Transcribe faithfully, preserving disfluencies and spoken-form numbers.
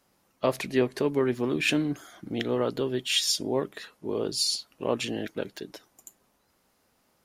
After the October Revolution, Miloradovic's work was largely neglected.